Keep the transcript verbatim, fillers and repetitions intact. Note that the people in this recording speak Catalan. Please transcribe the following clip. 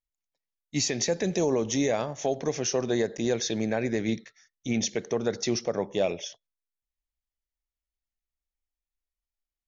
Llicenciat en teologia, fou professor de llatí al Seminari de Vic i inspector d'arxius parroquials.